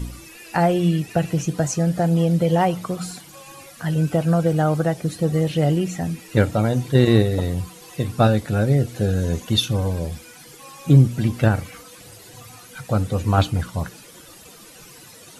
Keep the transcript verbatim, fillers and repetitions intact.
Hay participación también de laicos al interno de la obra que ustedes realizan. Ciertamente el padre Claret eh, quiso implicar a cuantos más mejor.